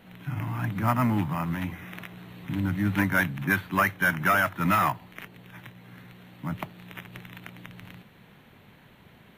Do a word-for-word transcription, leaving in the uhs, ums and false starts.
Oh, I got a move on me. Even if you think I dislike that guy up to now. What?